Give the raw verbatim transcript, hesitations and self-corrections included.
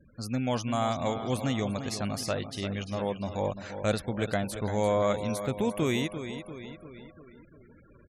З ним можна ознайомитися на сайті Міжнародного республіканського інституту. І